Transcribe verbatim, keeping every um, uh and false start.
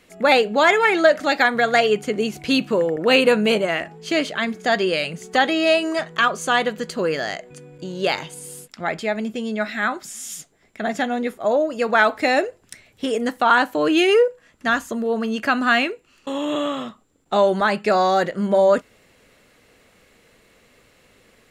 Wait, why do I look like I'm related to these people? Wait a minute. Shush, I'm studying. Studying outside of the toilet. Yes. Right, do you have anything in your house? Can I turn on your... Oh, you're welcome. Heating the fire for you. Nice and warm when you come home. Oh my God, more...